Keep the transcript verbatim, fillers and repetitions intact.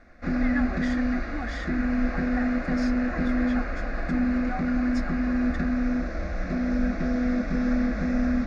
被认为是被弱势环带在形态学上受到重力雕刻的强度构成。